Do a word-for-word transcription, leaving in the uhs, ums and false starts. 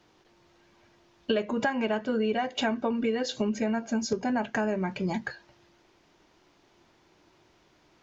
Lekutan geratu dira txanpon bidez funtzionatzen zuten arkade makinak.